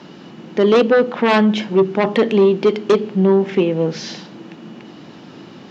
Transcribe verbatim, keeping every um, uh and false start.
The labor crunch reportedly did it no favors.